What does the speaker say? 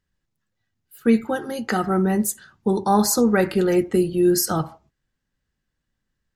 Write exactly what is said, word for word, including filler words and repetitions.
Frequently governments will also regulate the use of